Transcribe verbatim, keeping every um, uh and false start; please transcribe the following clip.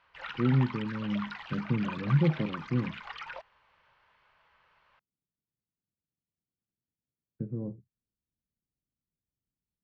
도움이 되는 말씀 많이 하셨더라고요. 그래서